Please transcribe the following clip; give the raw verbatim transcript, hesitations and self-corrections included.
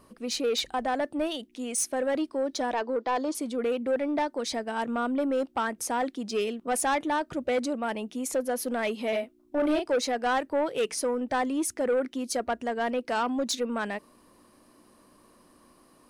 विशेष अदालत ने इक्कीस फरवरी को चारा घोटाले से जुड़े डोरंडा कोषागार मामले में पाँच साल की जेल व साठ लाख रुपए जुर्माने की सजा सुनाई है। उन्हें कोषागार को एक सौ उनतालीस करोड़ की चपत लगाने का मुजरिम माना।